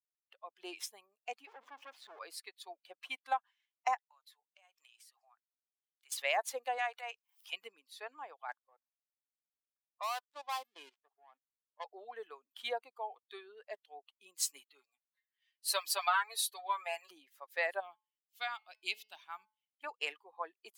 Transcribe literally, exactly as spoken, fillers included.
Oplæsningen af de obligatoriske to kapitler af Otto er et næsehorn. Desværre, tænker jeg i dag, kendte min søn mig jo ret godt. Otto var et næsehorn, og Ole Lund Kirkegaard døde af druk i en snedynge. Som så mange store mandlige forfattere, før og efter ham, blev alkohol et